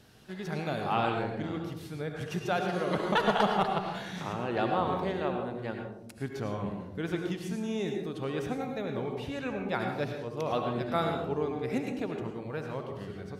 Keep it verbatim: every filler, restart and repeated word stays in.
되게 작나요? 아, 네. 그리고 깁스는 그렇게 짜지더라고요. 아, 야마하 테일러는 그냥 그렇죠. 음. 그래서 깁슨이 또 저희의 성향 때문에 너무 피해를 본 게 아닌가 싶어서 아, 약간 그런 핸디캡을 적용을 해서 깁슨에서